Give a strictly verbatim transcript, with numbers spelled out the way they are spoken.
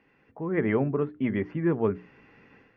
Coge de hombros y decide volver.